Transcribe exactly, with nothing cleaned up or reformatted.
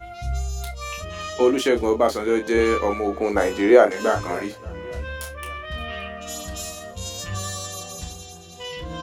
Olúṣẹ́gun Ọbásanjọ́ jẹ́ ọmọ ogun Nàìjíríà nígbà kan rí.